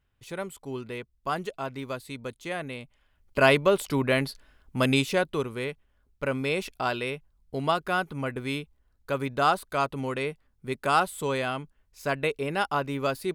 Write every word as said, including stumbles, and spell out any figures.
ਆਸ਼ਰਮ school ਦੇ ਪੰਜ ਆਦਿਵਾਸੀ ਬੱਚਿਆਂ ਨੇ ਟ੍ਰਾਈਬਲ ਸਟੂਡੈਂਟਸ ਮਨੀਸ਼ਾ ਧੁਰਵੇ, ਪ੍ਰਮੇਸ਼ ਆਲੇ, ਉਮਾਕਾਂਤ ਮਡਵੀ, ਕਵਿਦਾਸ ਕਾਤਮੋੜੇ, ਵਿਕਾਸ ਸੋਯਾਮ ਸਾਡੇ ਇਨ੍ਹਾਂ ਆਦਿਵਾਸੀ